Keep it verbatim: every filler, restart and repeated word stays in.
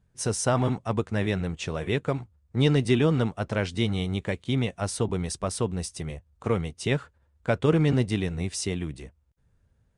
с самым обыкновенным человеком, не наделенным от рождения никакими особыми способностями, кроме тех, которыми наделены все люди.